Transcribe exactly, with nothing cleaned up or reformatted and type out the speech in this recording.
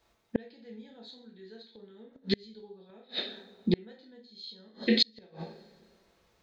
L'Académie rassemble des astronomes, des hydrographes, des mathématiciens, et cetera.